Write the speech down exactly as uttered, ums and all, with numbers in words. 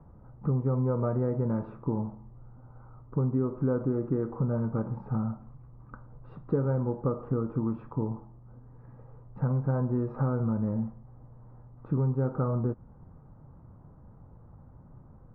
동정녀 마리아에게 나시고 본디오 빌라도에게 고난을 받으사 십자가에 못 박혀 죽으시고 장사한 지 사흘 만에 죽은 자 가운데